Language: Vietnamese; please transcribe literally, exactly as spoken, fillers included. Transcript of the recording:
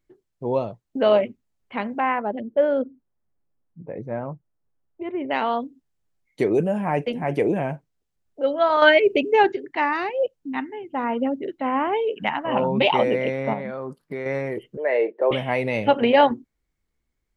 Thua. Rồi, tháng ba và tháng tư. Tại sao? Biết vì sao không? Chữ nó hai Tính hai chữ hả? đúng rồi, tính theo chữ cái, ngắn hay dài theo chữ cái. Đã bảo là Ok, mẹo rồi lại còn ok. Cái này câu này hay nè. hợp lý không?